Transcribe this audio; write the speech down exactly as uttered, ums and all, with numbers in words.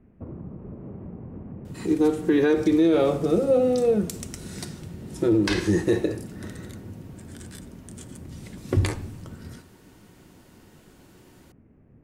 He's not very happy now. Ah.